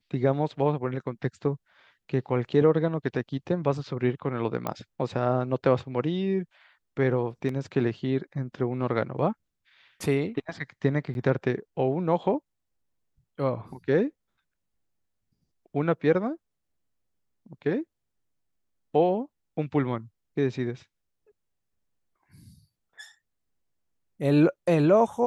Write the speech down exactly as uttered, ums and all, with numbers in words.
digamos, vamos a poner el contexto que cualquier órgano que te quiten vas a sobrevivir con lo demás. O sea, no te vas a morir, pero tienes que elegir entre un órgano, ¿va? Sí. Tienes que, tiene que quitarte o un ojo, Oh, ¿ok? Una pierna, ¿ok? O un pulmón. ¿Qué decides? el, el ojo